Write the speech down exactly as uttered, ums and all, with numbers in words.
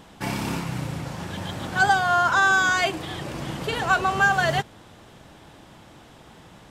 ฮัลโหลออยคิดถึงออยมากๆเลยได้